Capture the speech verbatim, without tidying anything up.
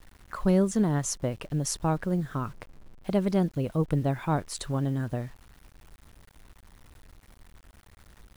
Quails and Aspic and the sparkling hawk had evidently opened their hearts to one another.